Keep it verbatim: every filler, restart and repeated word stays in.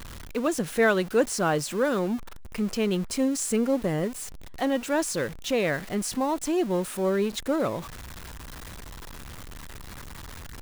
It was a fairly good-sized room, containing two single beds, and a dresser, chair, and small table for each girl.